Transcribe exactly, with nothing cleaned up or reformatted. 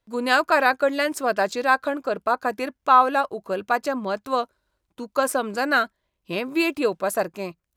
गुन्यांवकारांकडल्यान स्वताची राखण करपाखातीर पावलां उखलपाचें म्हत्व तुका समजना हें वीट येवपासारकें.